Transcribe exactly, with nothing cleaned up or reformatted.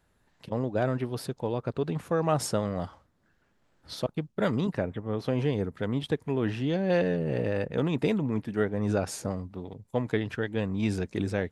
que é um lugar onde você coloca toda a informação lá. Só que pra mim, cara, tipo, eu sou engenheiro, pra mim de tecnologia é, eu não entendo muito de organização do como que a gente organiza aqueles